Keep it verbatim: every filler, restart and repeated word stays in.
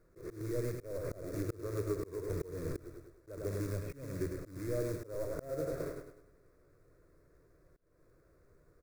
estudiar y trabajar, y esos son los otros dos componentes. La combinación de estudiar y trabajar